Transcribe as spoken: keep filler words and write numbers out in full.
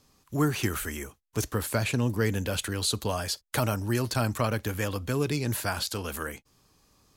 We're here for you with professional-grade industrial supplies. Count on real-time product availability and fast delivery.